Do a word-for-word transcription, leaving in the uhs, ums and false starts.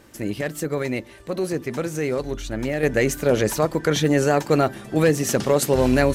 i Hercegovini poduzeti brze i odlučne mjere da istraže svako kršenje zakona u vezi sa proslavom neuspješnosti